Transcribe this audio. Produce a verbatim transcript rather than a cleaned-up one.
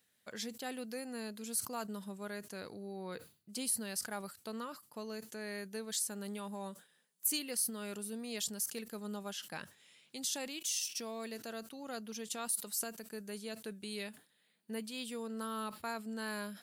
Життя людини дуже складно говорити у дійсно яскравих тонах, коли ти дивишся на нього цілісно і розумієш, наскільки воно важке. Інша річ, що література дуже часто все-таки дає тобі надію на певне